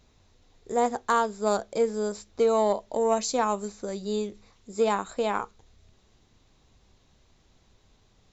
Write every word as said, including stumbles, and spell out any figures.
Let us is still ourselves in their hair.